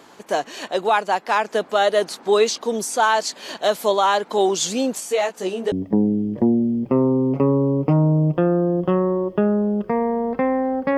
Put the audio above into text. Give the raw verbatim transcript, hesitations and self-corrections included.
Aguarda a carta para depois começar a falar com os vinte e sete ainda.